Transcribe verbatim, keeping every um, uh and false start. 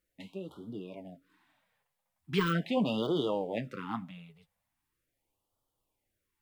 e quindi erano bianchi o neri o entrambi.